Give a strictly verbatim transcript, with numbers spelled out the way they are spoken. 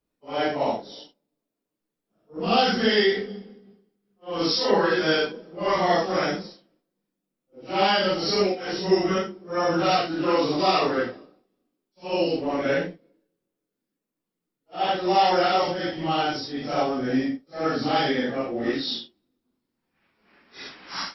by August. Reminds me of a story that one of our friends, the giant of the civil rights movement, Reverend Doctor Joseph Lowery, told one day. Doctor Lowery, I don't think he minds me telling me, he turns ninety in a couple weeks.